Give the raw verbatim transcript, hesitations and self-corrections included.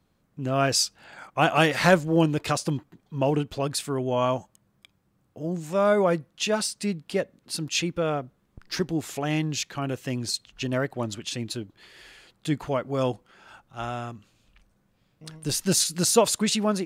Nice. I, I have worn the custom molded plugs for a while, although I just did get some cheaper triple flange kind of things, generic ones, which seem to do quite well. Um, the, the, the soft squishy ones,